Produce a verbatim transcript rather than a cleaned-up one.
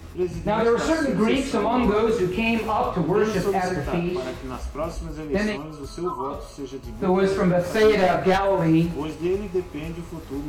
Now there were certain Greeks among those who came up to worship at the feast. Then it, who was from Bethsaida of Galilee.